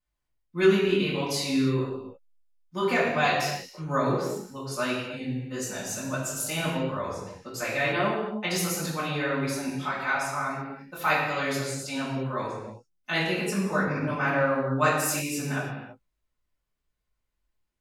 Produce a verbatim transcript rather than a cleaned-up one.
really be able to look at what growth looks like in business and what sustainable growth looks like. And I know I just listened to one of your recent podcasts on the five pillars of sustainable growth. And I think it's important no matter what season of